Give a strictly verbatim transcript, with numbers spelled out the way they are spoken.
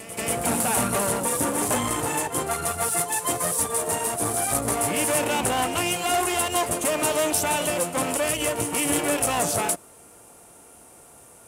Vive Ramona y Laureano, Chema González con Reyes y vive Rosa.